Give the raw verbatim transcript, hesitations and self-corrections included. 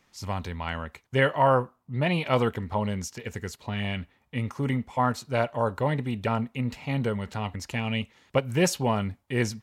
Svante Myrick. There are many other components to Ithaca's plan, including parts that are going to be done in tandem with Tompkins County, but this one is